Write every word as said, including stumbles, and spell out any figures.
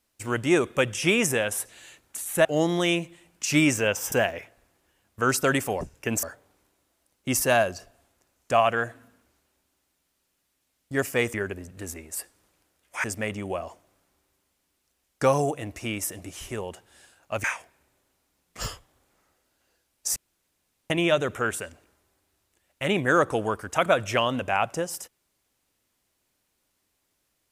rebuke, but Jesus said, only Jesus say. Verse thirty-four, consider. He says, daughter, your faith, your disease has made you well. Go in peace and be healed of you. See, any other person, any miracle worker, talk about John the Baptist.